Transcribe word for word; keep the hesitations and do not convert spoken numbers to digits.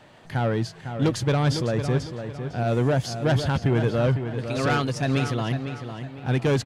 Carries. Carries. Looks a bit isolated. Uh, the refs, refs happy with it though. Looking around the ten metre line. And it goes